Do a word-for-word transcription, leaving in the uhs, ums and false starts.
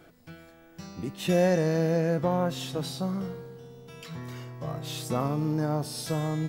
Bir kere başlasan, baştan yazsan